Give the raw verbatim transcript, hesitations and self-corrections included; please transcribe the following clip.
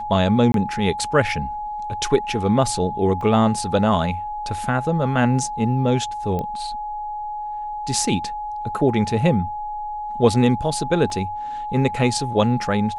by a momentary expression, a twitch of a muscle or a glance of an eye, to fathom a man's inmost thoughts. Deceit, according to him, was an impossibility in the case of one trained